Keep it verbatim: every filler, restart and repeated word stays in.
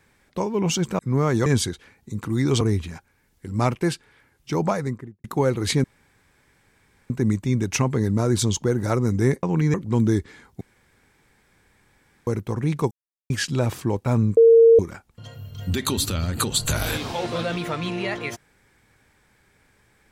todos los estados nuevayorquenses, incluidos por ella. El martes, Joe Biden criticó el reciente mitin de Trump en el Madison Square Garden de Estados Unidos, donde Puerto Rico, isla flotante. De costa a costa. El futuro de mi familia es